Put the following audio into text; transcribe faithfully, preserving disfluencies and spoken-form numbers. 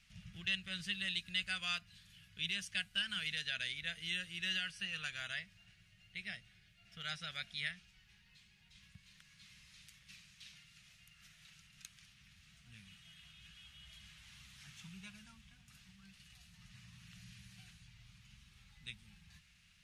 Wooden pencil ले लिखने का बाद इरेज करता है ना, इरेजर है, इरेजर से ये लगा रहा है, ठीक है। थोड़ा सा बाकी है, देखिए